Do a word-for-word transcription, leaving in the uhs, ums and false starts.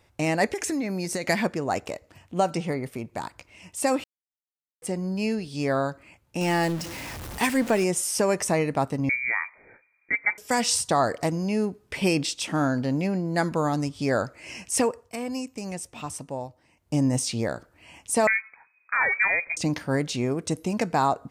And I picked some new music. I hope you like it. Love to hear your feedback. So it's a new year and everybody is so excited about the new fresh start, a new page turned, a new number on the year. So anything is possible in this year. So I just encourage you to think about